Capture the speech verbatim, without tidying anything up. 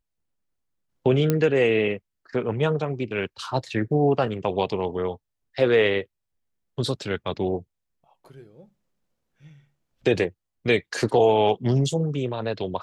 본인들의 그 음향 장비를 다 들고 다닌다고 하더라고요. 해외 콘서트를 가도. 아, 그래요? 네네. 네, 그거 운송비만 해도 막